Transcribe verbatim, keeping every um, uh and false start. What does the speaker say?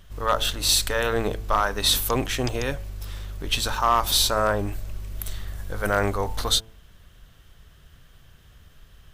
we're actually scaling it by this function here, which is a half sine of an angle plus